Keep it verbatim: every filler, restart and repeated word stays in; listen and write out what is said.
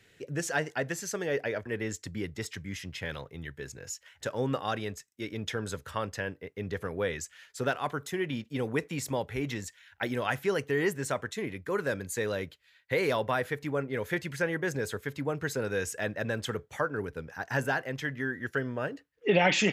This I, I this is something I, I it is to be a distribution channel in your business, to own the audience in terms of content in different ways. So that opportunity, you know, with these small pages, I, you know, I feel like there is this opportunity to go to them and say like, hey, I'll buy fifty-one, you know, fifty percent of your business or fifty-one percent of this, and and then sort of partner with them. Has that entered your your frame of mind? It actually